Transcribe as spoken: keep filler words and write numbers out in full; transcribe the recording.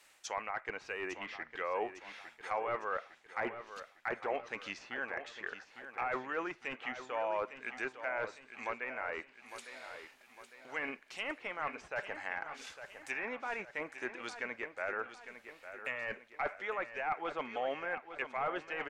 So I'm not going to say that he should go. However, I I don't think he's here next year. I really think you saw this past Monday night when Cam came out in the second half. Did anybody think that it was going to get better? And I feel like that was a moment. If I was David